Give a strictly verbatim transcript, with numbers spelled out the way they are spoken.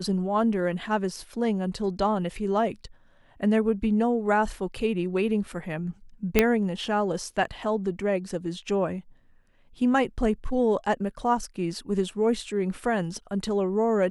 and wander and have his fling until dawn if he liked, and there would be no wrathful Katy waiting for him, bearing the chalice that held the dregs of his joy. He might play pool at McCloskey's with his roistering friends until Aurora